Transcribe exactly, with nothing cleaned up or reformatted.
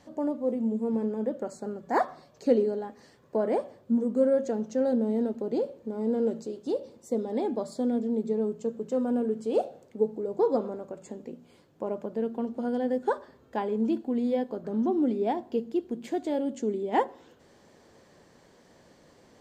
ଆପଣ ପରି ମୁହଁ ମାନରେ ପ୍ରସନ୍ନତା ଖେଳିଗଲା ପରେ ମୃଗର ଚଞ୍ଚଳ ନୟନ ପରି ନୟନ ଲଚେଇକି ସେମାନେ ବସନରେ ନିଜର ଉଚ୍ଚ କୁଚମାନ ଲୁଚେଇ ଗୋକୁଳକୁ ଗମନ କରିଛନ୍ତି। ପରପଦରେ କ'ଣ କୁହାଗଲା ଦେଖ, କାଳିନ୍ଦୀ କୁଳିଆ କଦମ୍ବ ମୂଳିଆ କେକି ପୁଛ ଚାରୁ ଚୁଳିଆ